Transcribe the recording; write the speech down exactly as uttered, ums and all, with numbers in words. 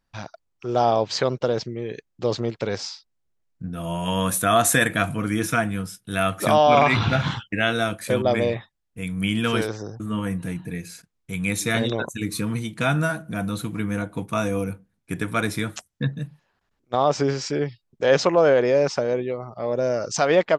La opción tres, dos mil tres. No, estaba cerca por diez años. La opción Oh, correcta era la es opción la B, B. en Sí, sí. mil novecientos noventa y tres. En ese año la Bueno, selección mexicana ganó su primera Copa de Oro. ¿Qué te pareció? no, sí, sí, sí. De eso lo debería de saber yo. Ahora, sabía que